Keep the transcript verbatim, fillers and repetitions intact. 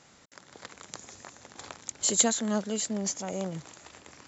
сейчас у меня отличное настроение